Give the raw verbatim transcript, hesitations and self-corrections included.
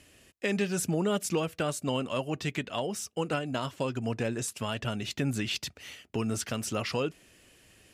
Ende des Monats läuft das neun Euro Ticket aus und ein Nachfolgemodell ist weiter nicht in Sicht. Bundeskanzler Scholz